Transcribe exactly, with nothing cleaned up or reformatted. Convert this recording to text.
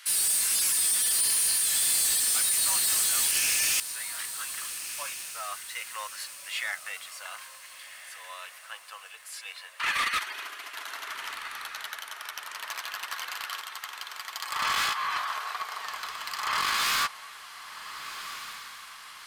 Taken all the, the sharp edges off, so I've kind of done a little slit in it.